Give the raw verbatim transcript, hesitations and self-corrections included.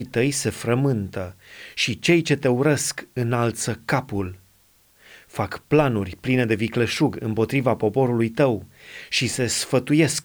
tăi se frământă și cei ce te urăsc înalță capul. Fac planuri pline de vicleșug împotriva poporului tău și se sfătuiesc